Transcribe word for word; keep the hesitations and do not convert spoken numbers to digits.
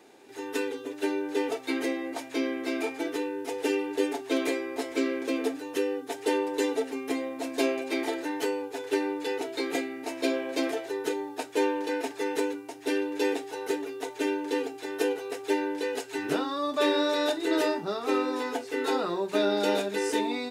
Nobody knows, nobody seems